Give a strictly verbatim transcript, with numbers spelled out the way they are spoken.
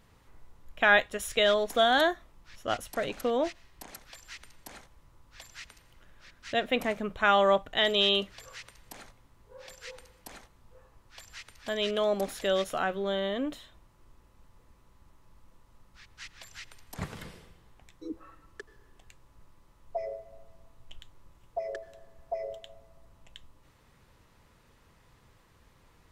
character skills there. So that's pretty cool. Don't think I can power up any any normal skills that I've learned.